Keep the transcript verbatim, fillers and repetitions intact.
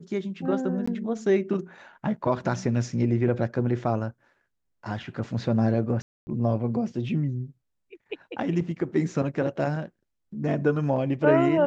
que a gente gosta muito de Ah, você e tudo. Aí corta a cena assim, ele vira pra câmera e fala: Acho que a funcionária gosta, nova gosta de mim. Aí ele fica pensando que ela tá, né, dando mole pra ele.